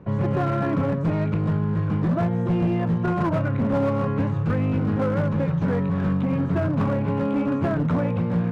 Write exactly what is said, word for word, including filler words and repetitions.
The timer tick. Let's see if the runner can pull off this frame perfect trick. Game's done quick, game's done quick.